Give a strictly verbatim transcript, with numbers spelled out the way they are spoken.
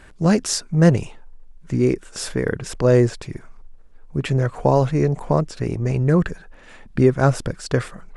Lights many the eighth sphere displays to you, which in their quality and quantity may noted be of aspects different.